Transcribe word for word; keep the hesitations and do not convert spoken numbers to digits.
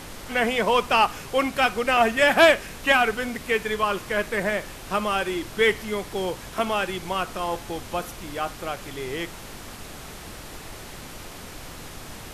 नहीं होता। उनका गुनाह यह है कि अरविंद केजरीवाल कहते हैं हमारी बेटियों को, हमारी माताओं को बस की यात्रा के लिए एक